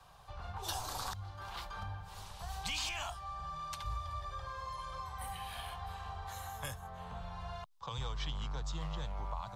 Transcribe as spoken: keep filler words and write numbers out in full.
朋友是一个坚韧不拔的